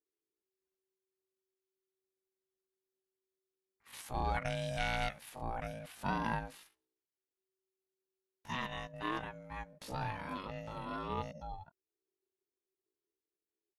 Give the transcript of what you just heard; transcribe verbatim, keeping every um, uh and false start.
forty-eight forty-five. And another mid player on the